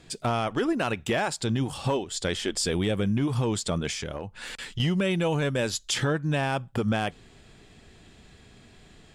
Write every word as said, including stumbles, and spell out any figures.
Uh, really not a guest, a new host, I should say. We have a new host on the show. You may know him as Turdnab the Mac.